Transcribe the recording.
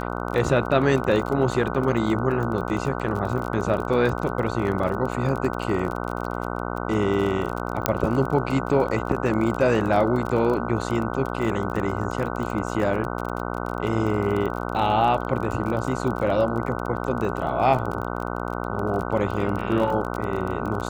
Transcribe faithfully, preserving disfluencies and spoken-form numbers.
Exactamente, hay como cierto amarillismo en las noticias que nos hacen pensar todo esto, pero sin embargo, fíjate que eh, apartando un poquito este temita del agua y todo, yo siento que la inteligencia artificial eh, ha, por decirlo así, superado a muchos puestos de trabajo, como por ejemplo, Ujú. eh, no